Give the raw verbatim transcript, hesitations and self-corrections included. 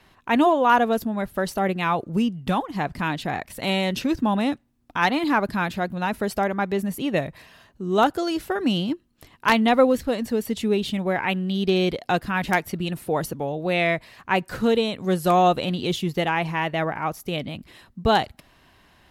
I know a lot of us, when we're first starting out, we don't have contracts. And truth moment, I didn't have a contract when I first started my business either. Luckily for me, I never was put into a situation where I needed a contract to be enforceable, where I couldn't resolve any issues that I had that were outstanding. But